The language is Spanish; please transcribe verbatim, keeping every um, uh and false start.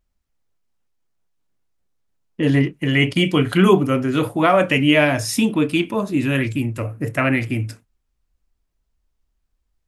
El, el equipo, el club donde yo jugaba tenía cinco equipos y yo era el quinto, estaba en el quinto.